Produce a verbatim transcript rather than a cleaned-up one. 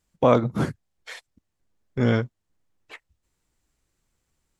Pago. É.